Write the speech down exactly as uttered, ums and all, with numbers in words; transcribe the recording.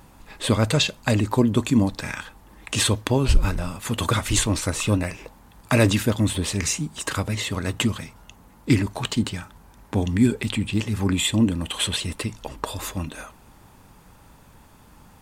se rattache à l'école documentaire, qui s'oppose à la photographie sensationnelle. À la différence de celle-ci, il travaille sur la durée et le quotidien pour mieux étudier l'évolution de notre société en profondeur.